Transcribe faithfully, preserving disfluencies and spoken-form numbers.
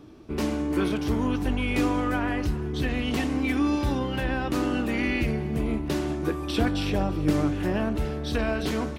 There's a truth in your eyes saying you'll never leave me. The touch of your hand says you'll